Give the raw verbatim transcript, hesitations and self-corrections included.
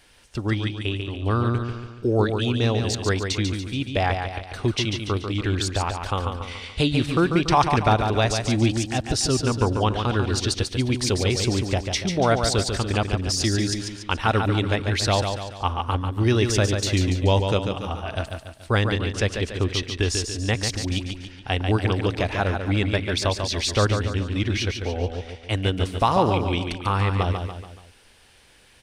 three eight learn, or email is great too, feedback at coaching for leaders dot com. Hey, you've heard me talking about it the last few weeks. Episode number one hundred is just a few weeks away, so we've got two more episodes coming up in the series on how to reinvent yourself. Uh, I'm really excited to welcome uh, a friend and executive coach this next week, and we're going to look at how to reinvent yourself as you're starting a new leadership role. And then the following week, I'm uh,